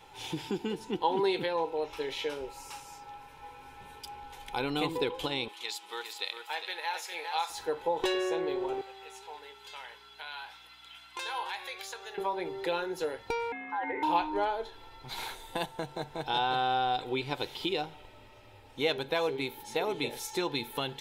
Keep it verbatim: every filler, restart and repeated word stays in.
It's only available at their shows. I don't know Can, if they're playing his birthday. I've been asking Oscar Polk to send me one. It's only sorry. Uh, no, I think something involving guns or hot rod. uh, we have a Kia. Yeah, but that would be that would be still be fun.